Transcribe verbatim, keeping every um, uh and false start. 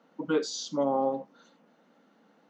a little bit small.